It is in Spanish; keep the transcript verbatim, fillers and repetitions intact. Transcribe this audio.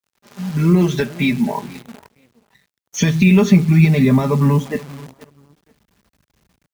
Blues de Piedmont. Su estilo se incluye en el llamado blues de